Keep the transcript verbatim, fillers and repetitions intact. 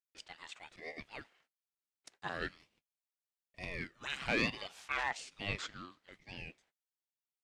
I, I, I had a fast motion and